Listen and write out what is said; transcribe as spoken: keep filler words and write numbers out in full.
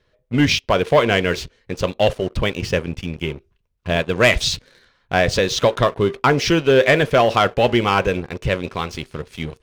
mooshed by the forty-niners in some awful twenty seventeen game. Uh, the refs, uh, says Scott Kirkwood, I'm sure the N F L hired Bobby Madden and Kevin Clancy for a few of them.